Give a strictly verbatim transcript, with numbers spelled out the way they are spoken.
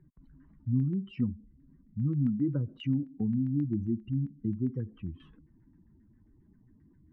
Nous luttions, nous nous débattions au milieu des épines et des cactus.